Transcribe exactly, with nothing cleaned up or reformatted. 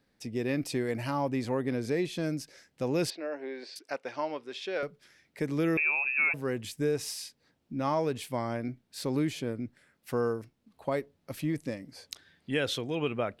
to get into, and how these organizations, the listener who's at the helm of the ship, could literally leverage this knowledge find solution for quite a few things. Yeah, so a little bit about